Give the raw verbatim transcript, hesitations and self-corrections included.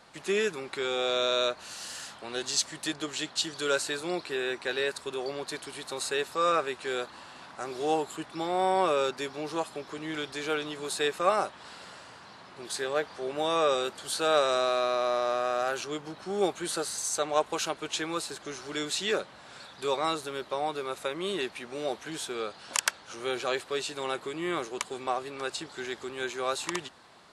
Donc euh, on a discuté d'objectifs de la saison qui, qui allait être de remonter tout de suite en C F A avec euh, un gros recrutement, euh, des bons joueurs qui ont connu le, déjà le niveau C F A. Donc c'est vrai que pour moi euh, tout ça a, a joué beaucoup. En plus ça, ça me rapproche un peu de chez moi, c'est ce que je voulais aussi, de Reims, de mes parents, de ma famille. Et puis bon, en plus euh, j'arrive pas ici dans l'inconnu, hein, je retrouve Marvin Matip que j'ai connu à Jura Sud.